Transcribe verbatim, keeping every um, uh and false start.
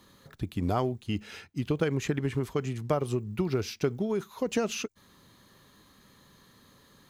praktyki nauki i tutaj musielibyśmy wchodzić w bardzo duże szczegóły, chociaż